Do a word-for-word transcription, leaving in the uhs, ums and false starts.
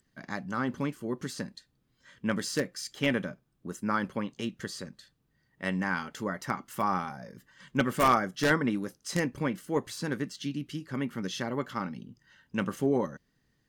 at nine point four percent. Number six, Canada, with nine point eight percent. And now to our top five. Number five, Germany, with ten point four percent of its G D P coming from the shadow economy. Number four,